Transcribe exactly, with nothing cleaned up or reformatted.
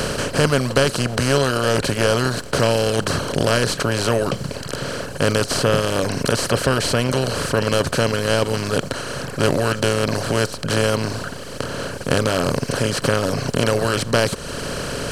him and Becky Bueller wrote together called Last Resort. And it's uh, it's the first single from an upcoming album that, that we're doing with Jim. And uh, he's kind of, you know, we're his back